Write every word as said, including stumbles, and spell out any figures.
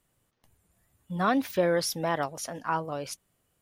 Non-ferrous metals and alloys